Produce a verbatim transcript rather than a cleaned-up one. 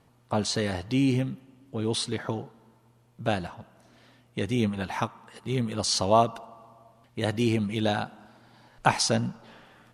قال سيهديهم ويصلح بالهم، يهديهم إلى الحق، يهديهم إلى الصواب، يهديهم إلى أحسن